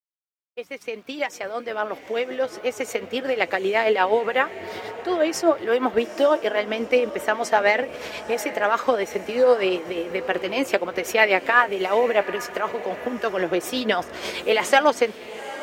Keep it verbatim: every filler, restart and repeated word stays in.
Ese sentir hacia dónde van los pueblos, ese sentir de la calidad de la obra, todo eso lo hemos visto y realmente empezamos a ver ese trabajo de sentido de, de, de pertenencia, como te decía, de acá, de la obra, pero ese trabajo conjunto con los vecinos, el hacerlo sentir